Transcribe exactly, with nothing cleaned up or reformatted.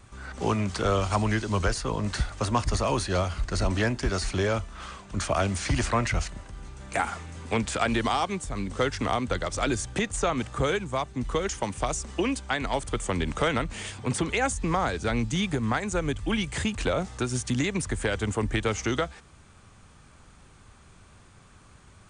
und äh, harmoniert immer besser. Und was macht das aus? Ja, das Ambiente, das Flair und vor allem viele Freundschaften. Ja, und an dem Abend, am Kölschen Abend, da gab es alles. Pizza mit Köln-Wappen, Kölsch vom Fass und einen Auftritt von den Kölnern. Und zum ersten Mal sangen die gemeinsam mit Uli Kriegler, das ist die Lebensgefährtin von Peter Stöger,